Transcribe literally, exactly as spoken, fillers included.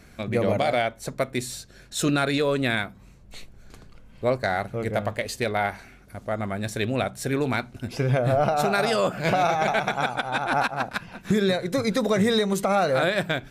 di Jawa, Jawa Barat. Barat seperti sunarionya Golkar, Golkar. Kita pakai istilah apa namanya Sri Mulat, Sri Lumat. Sunario. Hil yang itu itu bukan hil yang mustahil ya.